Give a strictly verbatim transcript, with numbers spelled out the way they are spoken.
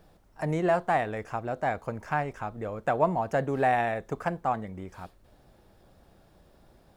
อันนี้แล้วแต่เลยครับแล้วแต่คนไข้ครับเดี๋ยวแต่ว่าหมอจะดูแลทุกขั้นตอนอย่างดีครับ